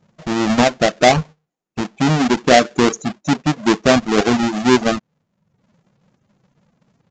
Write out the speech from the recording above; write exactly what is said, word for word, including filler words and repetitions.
Matapa est une des caractéristiques typiques des temples religieux hindous.